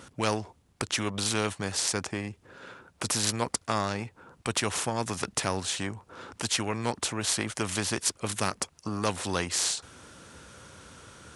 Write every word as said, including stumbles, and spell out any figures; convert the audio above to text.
Well, but you observe, miss, said he, that it is not I, but your father that tells you that you are not to receive the visits of that Lovelace.